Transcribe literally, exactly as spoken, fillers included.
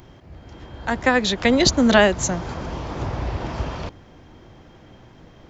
а как же конечно нравится